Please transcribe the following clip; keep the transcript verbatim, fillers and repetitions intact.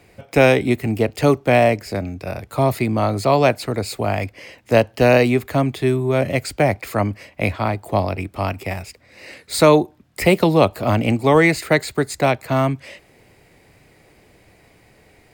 Uh, you can get tote bags and uh, coffee mugs, all that sort of swag that uh, you've come to uh, expect from a high-quality podcast. So take a look on inglorious trek spurts dot com.